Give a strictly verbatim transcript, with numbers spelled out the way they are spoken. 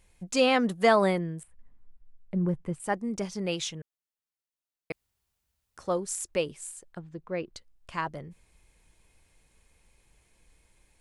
Damned villains! And with the sudden detonation, close space of the great cabin.